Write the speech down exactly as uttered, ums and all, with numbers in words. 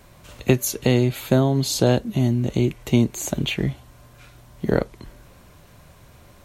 It's a film set in the eighteenth century Europe.